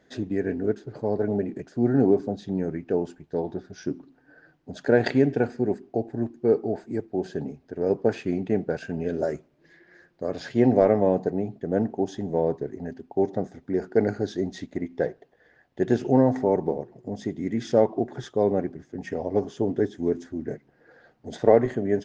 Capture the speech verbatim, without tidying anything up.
deur 'n noodvergadering met die uitvoerende hoof van Seniorita Hospitaal te versoek. Ons kry geen terugvoer of oproepe of e-posse nie, terwyl pasiënte en personeel ly. Daar is geen warm water nie, te min kos en water en 'n tekort aan verpleegkundiges en sekuriteit. Dit is onaanvaarbaar. Ons het hierdie saak opgeskaal na die provinsiale gesondheidswoordvoerder. Ons vra die gemeenskap